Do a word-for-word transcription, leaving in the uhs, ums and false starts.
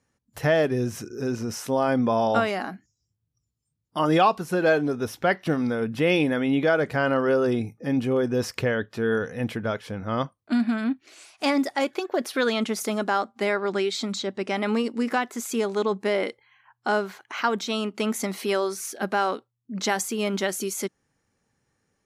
Ted is is a slime ball. Oh, yeah. On the opposite end of the spectrum, though, Jane, I mean, you got to kind of really enjoy this character introduction, huh? Mm-hmm. And I think what's really interesting about their relationship, again, and we, we got to see a little bit of how Jane thinks and feels about Jesse and Jesse's situation.